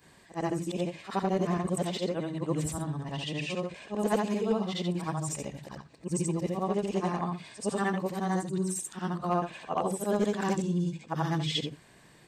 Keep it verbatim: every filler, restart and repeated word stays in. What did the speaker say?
روزی خبر در گذشته بین بلوچستان منتشر شد و ذریعه هاشمی تماس گرفتند. روزی متفاوت که در آن سخن گفتن از دوست، همکار و استاد قدیمی و همیشه